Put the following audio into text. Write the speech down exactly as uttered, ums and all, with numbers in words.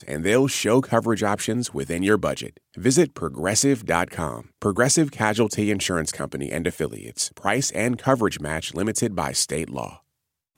and they'll show coverage options within your budget. Visit Progressive dot com. Progressive Casualty Insurance Company and Affiliates. Price and coverage match limited by state law.